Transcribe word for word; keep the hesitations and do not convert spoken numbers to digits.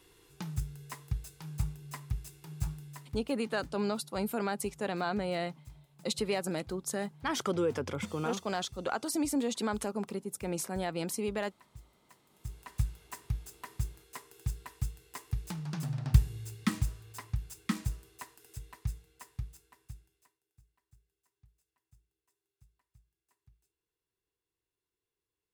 Niekedy to, to množstvo informácií, ktoré máme, je ešte viac metúce. Naškoduje to trošku, no? Trošku na škodu. A to si myslím, že ešte mám celkom kritické myslenie a viem si vyberať.